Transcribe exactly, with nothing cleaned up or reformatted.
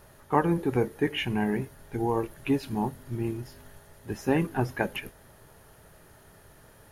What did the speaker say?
According to the dictionary, the word "gizmo" means "the same as gadget".